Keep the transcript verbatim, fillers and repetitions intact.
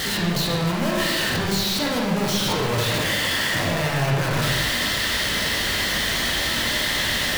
Het Stellenbosch koor.